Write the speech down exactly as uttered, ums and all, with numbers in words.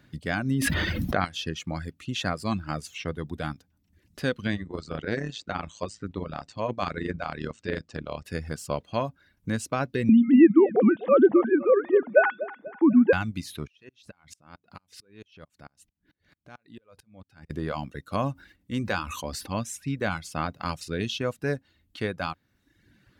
دیگر نیز در شش ماه پیش از آن حذف شده بودند. طبق این گزارش، درخواست دولت‌ها برای دریافت اطلاعات حساب‌ها نسبت به نیمه دوم سال دو هزار و هفده حدوداً بیست و شش درصد افزایش یافته است. در ایالات متحده آمریکا این درخواست‌ها سی درصد افزایش یافته که در